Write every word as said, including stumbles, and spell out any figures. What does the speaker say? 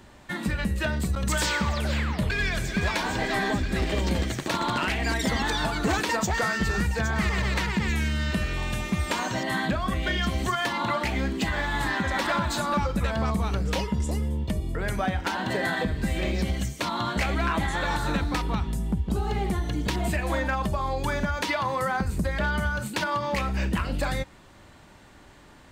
Till it touch the ground. What we do. And I come to put that subconscious down. Don't be afraid, grow your dreams till it touch the ground. Remember your antenna them sleep. Say we no born, we no cure, as dead or as no. Long time.